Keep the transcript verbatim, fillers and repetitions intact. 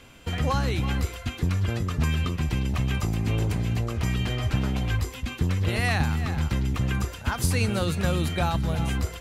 Play. Yeah, I've seen those nose goblins.